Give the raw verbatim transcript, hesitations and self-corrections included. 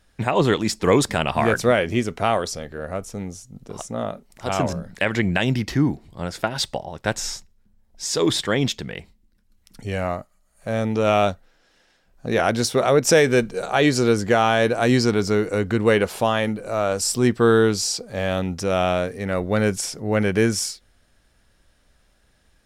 Hauser at least throws kind of hard. That's right. He's a power sinker. Hudson's does not. Power. Hudson's averaging ninety-two on his fastball. Like, that's so strange to me. Yeah, and uh, yeah, I just I would say that I use it as a guide. I use it as a, a good way to find uh, sleepers, and uh, you know when it's when it is